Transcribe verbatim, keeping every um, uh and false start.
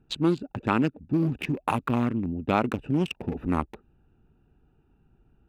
یَتھ منٛز اچانک بوٗٹھ ہیوٗ آکار نموٗدار گژھُن اوس خوفناک۔